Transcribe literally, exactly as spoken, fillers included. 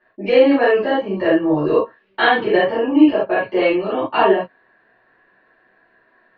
Viene valutato in tal modo anche da taluni che appartengono alla